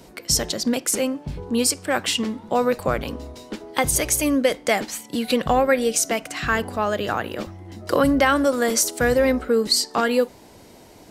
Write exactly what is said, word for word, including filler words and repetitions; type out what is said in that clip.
such as mixing, music production, or recording. At sixteen bit depth, you can already expect high quality audio. Going down the list further improves audio